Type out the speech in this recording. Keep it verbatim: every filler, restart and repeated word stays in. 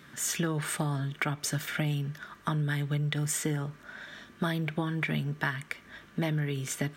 Slow fall drops of rain on my windowsill, mind wandering back, memories that